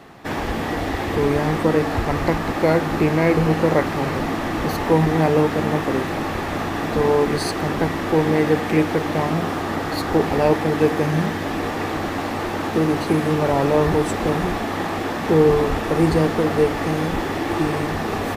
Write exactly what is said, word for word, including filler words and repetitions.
तो यहाँ पर एक कॉन्टैक्ट कार्ड डिनाइड होकर रखा है, इसको हमें अलाउ करना पड़ेगा। तो इस कॉन्टैक्ट को मैं जब क्लिक करता हूँ, इसको अलाउ कर देते हैं, तो देखिए ये मेरा अलाउ हो चुका है। तो अभी जाकर देखते हैं कि